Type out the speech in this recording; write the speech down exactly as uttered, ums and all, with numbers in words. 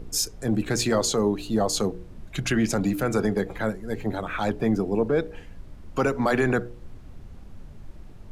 and because he also he also contributes on defense, I think that kind of they can kind of hide things a little bit, but it might end up